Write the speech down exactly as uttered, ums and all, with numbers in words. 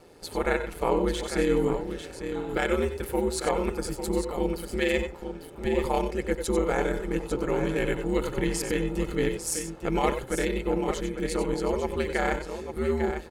was vorher der Fall war. Wäre auch nicht davon ausgegangen, dass in Zukunft mehr Buchhandlungen zu wären, mit oder ohne dieser Buchpreisbindung wird es eine Marktbereinigung wahrscheinlich sowieso noch ein bisschen geben.